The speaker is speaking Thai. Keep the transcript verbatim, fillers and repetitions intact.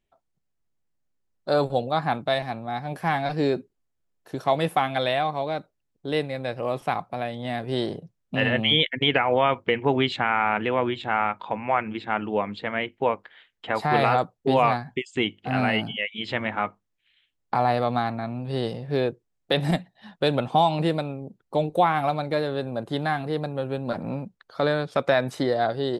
เออผมก็หันไปหันมาข้างๆก็คือคือเขาไม่ฟังกันแล้วเขาก็เล่นกันแต่โทรศัพท์อะไรเงี้ยพี่อืมแต่อันนี้อันนี้เดาว่าเป็นพวกวิชาเรียกว่าวิชาคอมมอนวิชารวมใช่ไหมพวกแคลใช่คูลัสครับวิชาพวกฟิสิกส์อ่าอะไรอย่างนี้ใช่ไหมครับอะไรประมาณนั้นพี่คือเป็นเป็นเหมือนห้องที่มันกว้างๆแล้วมันก็จะเป็นเหมือนที่นั่งที่มันมันเป็นเหมือนเขาเรียกสแตนเชียร์พี่